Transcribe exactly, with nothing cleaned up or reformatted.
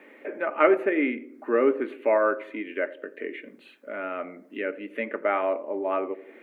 No, I would say growth has far exceeded expectations. Um, you know, if you think about a lot of the